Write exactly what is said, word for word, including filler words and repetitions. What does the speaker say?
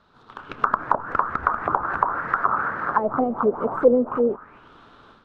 I thank His Excellency